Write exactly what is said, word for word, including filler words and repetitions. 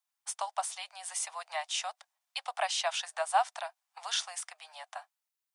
стол последний за сегодня отчет и, попрощавшись до завтра, вышла из кабинета.